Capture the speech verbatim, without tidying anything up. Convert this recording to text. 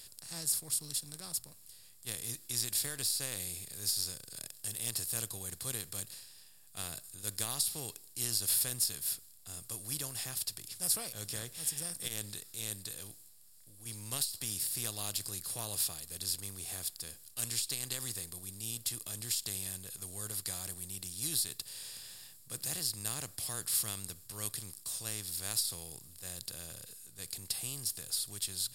as for Solution the Gospel. Yeah, is it fair to say, this is a, an antithetical way to put it, but uh, the gospel is offensive, uh, but we don't have to be. That's right. Okay? That's exactly. And, and uh, we must be theologically qualified. That doesn't mean we have to understand everything, but we need to understand the Word of God, and we need to use it. But that is not apart from the broken clay vessel that uh, that contains this, which is